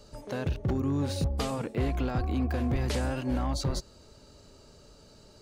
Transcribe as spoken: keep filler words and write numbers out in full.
पुरुष और एक लाख इक्यानवे हजार नौ सौ